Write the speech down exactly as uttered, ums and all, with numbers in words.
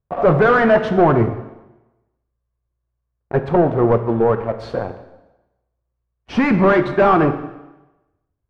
The very next morning, I told her what the Lord had said. She breaks down and